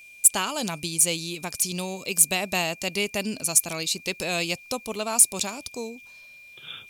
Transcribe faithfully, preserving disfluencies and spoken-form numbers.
stále nabízejí vakcínu X B B, tedy ten zastaralejší typ. Je to podle vás v pořádku?